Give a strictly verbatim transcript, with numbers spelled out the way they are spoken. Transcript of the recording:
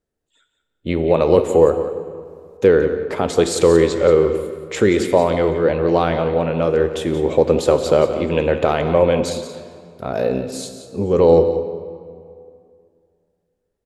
you want to look for. There are constantly stories of trees falling over and relying on one another to hold themselves up, even in their dying moments. Uh, and little